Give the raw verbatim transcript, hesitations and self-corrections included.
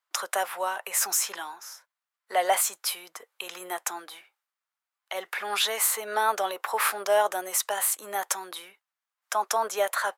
entre ta voix et son silence, la lassitude et l'inattendu. Elle plongeait ses mains dans les profondeurs d'un espace inattendu, tentant d'y attraper